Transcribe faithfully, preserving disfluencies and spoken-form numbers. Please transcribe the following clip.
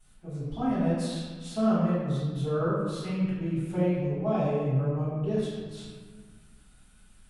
Of the planets, some, it was observed, seemed to be fading away in remote distance.